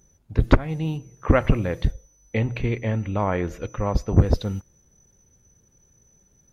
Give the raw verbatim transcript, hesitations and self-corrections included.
The tiny craterlet N K N lies across the western rim.